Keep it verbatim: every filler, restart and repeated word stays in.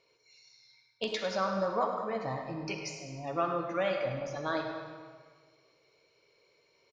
It was on the Rock River in Dixon where Ronald Reagan was alive.